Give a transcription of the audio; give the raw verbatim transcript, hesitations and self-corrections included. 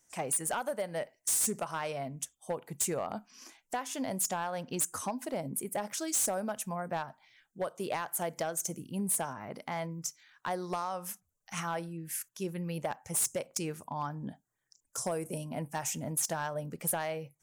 cases, other than the super high-end haute couture, fashion and styling is confidence. It's actually so much more about what the outside does to the inside. And I love how you've given me that perspective on clothing and fashion and styling, because I